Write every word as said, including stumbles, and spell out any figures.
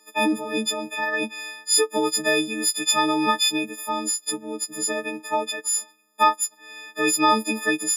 Outreach on Parry. Support they use to channel much needed funds towards deserving projects. But there's nothing free to